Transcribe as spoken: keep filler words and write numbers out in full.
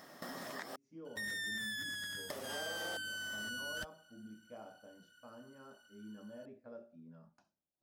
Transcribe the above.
del disco spagnola pubblicata in Spagna e in America Latina.